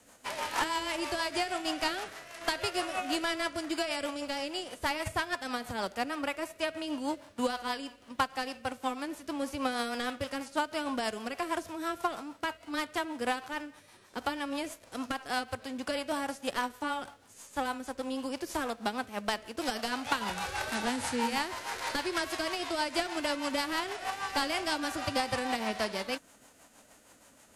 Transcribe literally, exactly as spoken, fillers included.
Uh, itu aja Rumingkang. Tapi gimana pun juga ya Rumingkang ini saya sangat amat salut karena mereka setiap minggu dua kali empat kali performance itu mesti menampilkan sesuatu yang baru. Mereka harus menghafal empat macam gerakan apa namanya empat uh, pertunjukan itu harus dihafal selama satu minggu. Itu salut banget, hebat, itu nggak gampang. Terima kasih ya. Tapi masukannya itu aja, mudah-mudahan kalian nggak masuk tiga terendah. Itu aja.